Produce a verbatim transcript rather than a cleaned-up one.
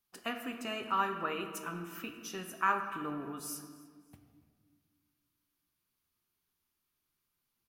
Every Day I Wait and features Outlaws.